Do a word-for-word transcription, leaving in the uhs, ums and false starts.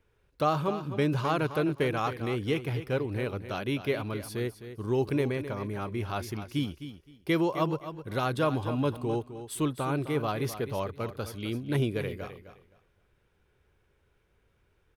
تاہم بیندہارتن پیراک نے یہ کہہ کر انہیں غداری کے عمل سے روکنے میں کامیابی حاصل کی کہ وہ اب راجہ محمد کو سلطان کے وارث کے طور پر تسلیم نہیں کرے گا۔